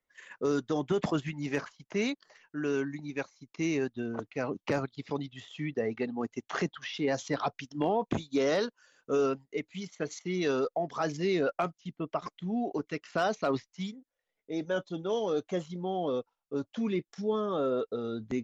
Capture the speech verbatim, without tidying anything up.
Euh, dans d'autres universités, le, l'université de Car- Californie du Sud a également été très touchée assez rapidement, puis Yale, euh, et puis ça s'est euh, embrasé euh, un petit peu partout, au Texas, à Austin, et maintenant euh, quasiment euh, euh, tous les points euh, euh, des